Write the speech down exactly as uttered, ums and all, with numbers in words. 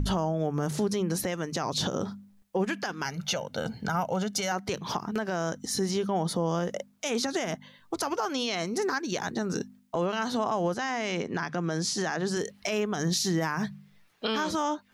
从我们附近的 seven 叫车，我就等蛮久的，然后我就接到电话，那个司机跟我说：“哎、欸，小姐，我找不到你耶，你在哪里啊？”这样子，我就跟他说：“哦，我在哪个门市啊？就是 A 门市啊。嗯”他说：“